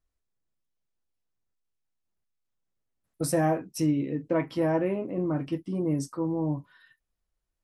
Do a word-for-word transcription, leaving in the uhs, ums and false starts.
O sea, sí, eh, traquear en, en marketing es como